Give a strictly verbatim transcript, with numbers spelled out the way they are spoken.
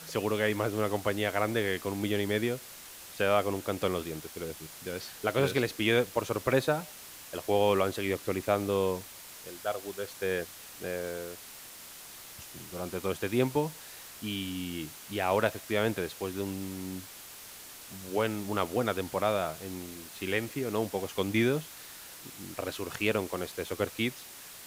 seguro que hay más de una compañía grande que con un millón y medio se da con un canto en los dientes, quiero decir. Ya ves, la cosa ya es que les pilló por sorpresa. El juego lo han seguido actualizando, el Darkwood este, eh, durante todo este tiempo. Y, y ahora, efectivamente, después de un buen, una buena temporada en silencio, ¿no? Un poco escondidos, resurgieron con este Soccer Kids